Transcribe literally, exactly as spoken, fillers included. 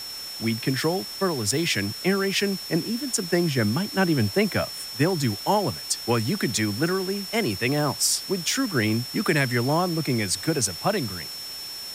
Weed control, fertilization, aeration, and even some things you might not even think of. They'll do all of it, while you could do literally anything else. With TruGreen, you can have your lawn looking as good as a putting green.